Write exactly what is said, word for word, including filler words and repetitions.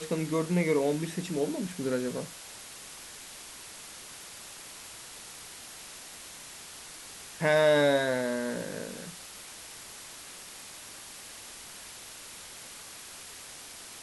Başkanı gördüğüne göre on bir seçim olmamış mıdır acaba? He.